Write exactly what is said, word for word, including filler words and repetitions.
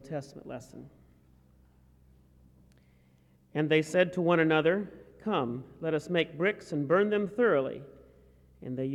Testament lesson. And they said to one another, "Come, let us make bricks and burn them thoroughly." And they